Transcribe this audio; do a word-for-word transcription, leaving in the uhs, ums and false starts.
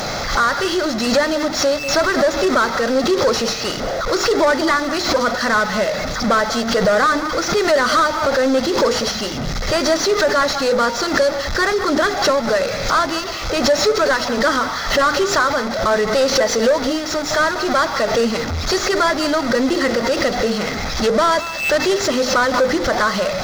आते ही उस जीजा ने मुझसे जबरदस्ती बात करने की कोशिश की। उसकी बॉडी लैंग्वेज बहुत खराब है। बातचीत के दौरान उसने मेरा हाथ पकड़ने की कोशिश की। तेजस्वी प्रकाश की ये बात सुनकर करण कुंद्रा चौंक गए। आगे तेजस्वी प्रकाश ने कहा, राखी सावंत और रितेश जैसे लोग ही संस्कारों की बात करते हैं, जिसके बाद ये लोग गंदी हरकतें करते हैं। ये बात प्रतीक सहजपाल को भी पता है।